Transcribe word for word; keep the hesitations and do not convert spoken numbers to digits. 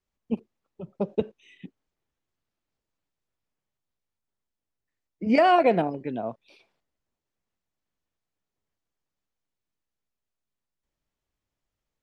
Ja, genau, genau.